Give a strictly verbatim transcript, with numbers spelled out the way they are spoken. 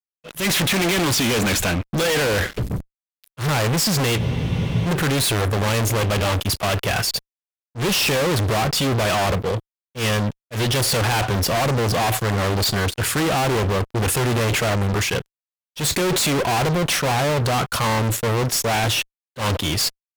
Thanks for tuning in. We'll see you guys next time. Later. Hi, this is Nate, the producer of the Lions Led by Donkeys podcast. This show is brought to you by Audible, and as it just so happens, Audible is offering our listeners a free audiobook with a thirty-day trial membership. Just go to audibletrial.com forward slash donkeys.